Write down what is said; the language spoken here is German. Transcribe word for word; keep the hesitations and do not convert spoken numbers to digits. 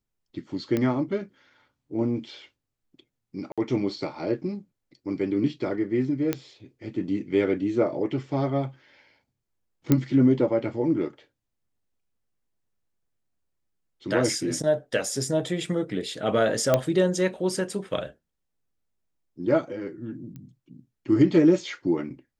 die Fußgängerampel und ein Auto musste halten. Und wenn du nicht da gewesen wärst, hätte die, wäre dieser Autofahrer fünf Kilometer weiter verunglückt. Zum Das Beispiel. ist, na- das ist natürlich möglich, aber ist auch wieder ein sehr großer Zufall. Ja, äh, du hinterlässt Spuren.